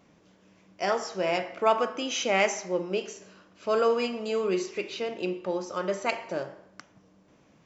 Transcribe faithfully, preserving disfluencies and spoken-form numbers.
Elsewhere property shares were mixed following new restriction imposed on the sector